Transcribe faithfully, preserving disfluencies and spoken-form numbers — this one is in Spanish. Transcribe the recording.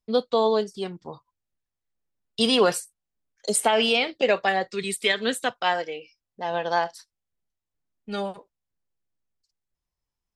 no todo el tiempo. Y digo, es, está bien, pero para turistear no está padre, la verdad. No,